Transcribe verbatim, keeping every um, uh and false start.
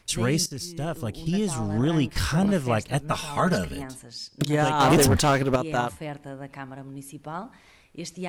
racist stuff. Like, he is really kind of like at the heart of it. Yeah, like, they were talking about that.